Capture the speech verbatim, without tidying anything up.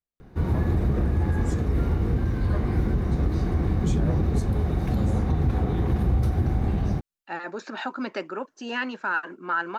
آه، بص، بحكم تجربتي يعني فع- مع المطبخ